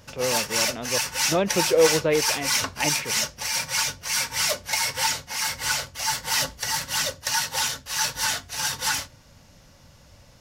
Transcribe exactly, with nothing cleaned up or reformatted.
teurer werden. Also neunundvierzig Euro sei jetzt ein Einstück.